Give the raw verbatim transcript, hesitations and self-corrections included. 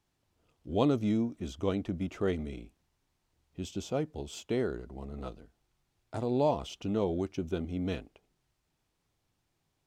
"One of you is going to betray me." His disciples stared at one another, at a loss to know which of them he meant.